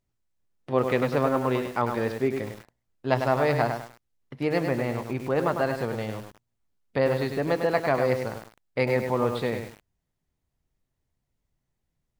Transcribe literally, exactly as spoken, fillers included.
porque no se van a morir aunque despiquen. Las abejas tienen veneno y pueden matar ese veneno, pero si usted mete la cabeza en el poloché